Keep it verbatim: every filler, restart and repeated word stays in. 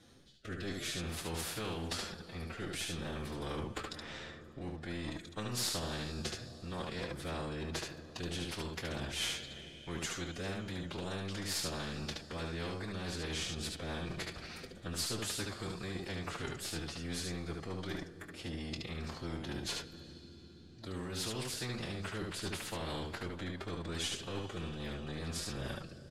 Prediction fulfilled encryption envelope will be unsigned, not yet valid digital cash, which would then be blindly signed by the organization's bank and subsequently encrypted using the public key included. The resulting encrypted file could be published openly on the internet.